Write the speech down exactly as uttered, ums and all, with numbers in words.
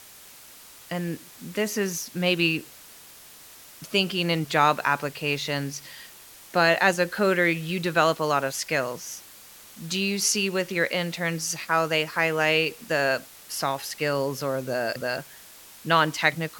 and this is maybe thinking in job applications, but as a coder, you develop a lot of skills. Do you see with your interns how they highlight the soft skills or the, the non-technical